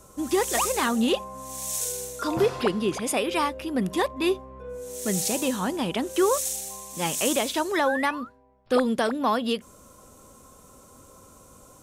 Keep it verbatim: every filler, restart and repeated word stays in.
Chết là thế nào nhỉ? Không biết chuyện gì sẽ xảy ra khi mình chết đi. Mình sẽ đi hỏi ngài Rắn Chúa. Ngài ấy đã sống lâu năm, tường tận mọi việc.